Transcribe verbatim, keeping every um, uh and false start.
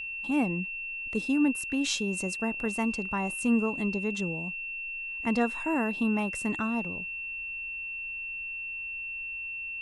him, the human species is represented by a single individual, and of her he makes an idol.